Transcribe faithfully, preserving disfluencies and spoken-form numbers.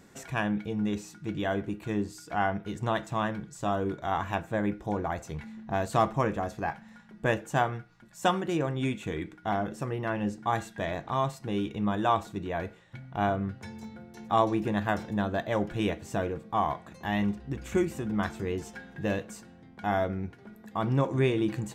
Cam in this video because um, it's night time, so uh, I have very poor lighting, uh, so I apologise for that. But um, somebody on YouTube, uh, somebody known as Ice Bear, asked me in my last video, um, are we going to have another L P episode of Ark? And the truth of the matter is that um, I'm not really